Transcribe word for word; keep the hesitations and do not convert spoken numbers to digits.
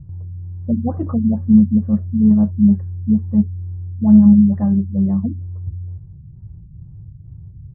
Zergatik kontatzen dut sortzi delegatzenek beste baina munduak aldiz gehiago?